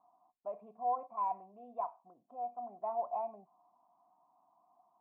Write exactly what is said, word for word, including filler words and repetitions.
Vậy thì thôi, thà mình đi dọc Mỹ Khê xong mình ra Hội An mình